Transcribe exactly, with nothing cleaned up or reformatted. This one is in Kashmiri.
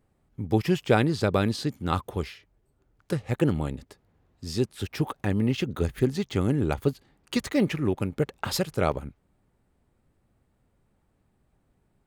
بہٕ چھس چانہ زبانہ سۭتۍ ناخوش تہٕ ہیٚکہٕ نہٕ مٲنتھ ز ژٕ چھکھ امہ نش غٲفل ز چٲنۍ لفظ کتھ کٔنۍ چھ لوٗکن پیٹھ اثر تراوان۔